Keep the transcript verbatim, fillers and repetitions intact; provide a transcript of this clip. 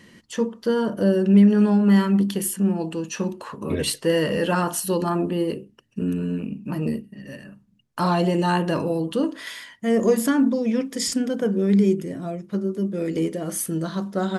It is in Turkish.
Çok da e, memnun olmayan bir kesim oldu. Çok e, Evet. işte rahatsız olan bir hmm, hani e, aileler de oldu. E, o yüzden bu yurt dışında da böyleydi, Avrupa'da da böyleydi aslında. Hatta